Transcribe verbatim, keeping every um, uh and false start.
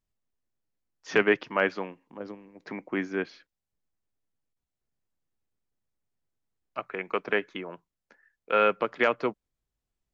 Deixa eu ver aqui mais um, mais um último quiz. Ok, encontrei aqui um. Uh, para criar o teu